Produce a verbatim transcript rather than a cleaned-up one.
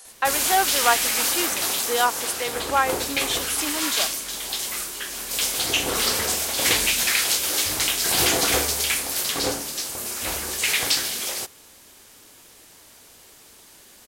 I reserve the right of refusing if the office they require of me should seem unjust.